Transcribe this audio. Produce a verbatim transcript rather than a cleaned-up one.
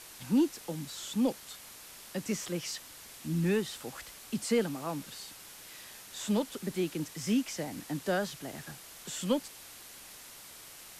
Niet om snot. Het is slechts neusvocht. Iets helemaal anders. Snot betekent ziek zijn en thuisblijven. Snot